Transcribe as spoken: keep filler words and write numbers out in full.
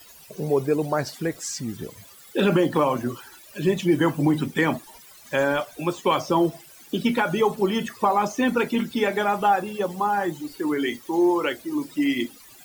um modelo mais flexível? Veja bem, Cláudio, a gente viveu por muito tempo é, uma situação em que cabia ao político falar sempre aquilo que agradaria mais o seu eleitor, aquilo que